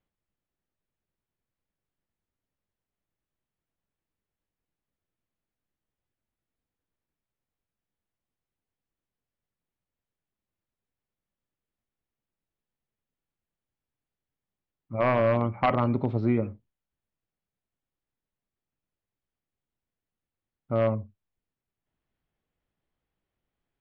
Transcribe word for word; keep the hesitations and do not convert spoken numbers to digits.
اه اه الحر عندكم فظيع. اه